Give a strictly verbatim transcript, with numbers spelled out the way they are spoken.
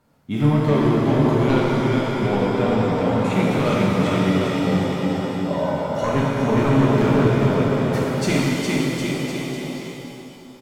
이름부터 너무 그래 뭐 어떤 캐릭터라든지 뭐 어, 버리 버리는 것들 특징 특징 특징